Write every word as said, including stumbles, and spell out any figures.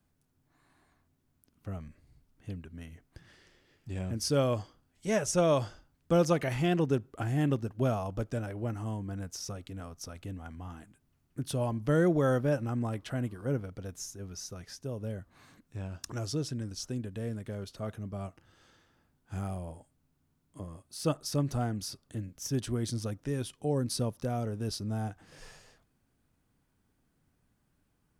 from him to me. Yeah. And so, yeah, so, but it's like I handled it, I handled it well, but then I went home and it's like, you know, it's like in my mind. And so I'm very aware of it and I'm like trying to get rid of it, but it's, it was like still there. Yeah. And I was listening to this thing today and the guy was talking about how uh, so, sometimes in situations like this or in self-doubt or this and that,